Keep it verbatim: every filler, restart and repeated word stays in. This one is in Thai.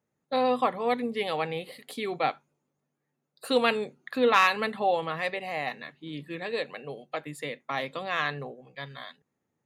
เออ ขอโทษจริง ๆ อะ วันนี้คือคิวแบบ คือมัน คือร้านมันโทรมาให้ไปแทนน่ะพี่ คือถ้าเกิด ม หนูปฏิเสธไปก็งานหนูเหมือนกันนะ